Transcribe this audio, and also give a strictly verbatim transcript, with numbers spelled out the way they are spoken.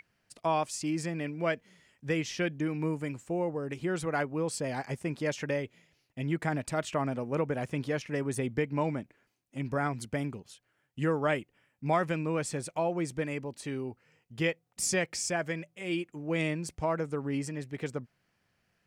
off season and what they should do moving forward. Here's what I will say. I, I think yesterday, and you kind of touched on it a little bit, I think yesterday was a big moment in Browns-Bengals. You're right. Marvin Lewis has always been able to get six, seven, eight wins. Part of the reason is because the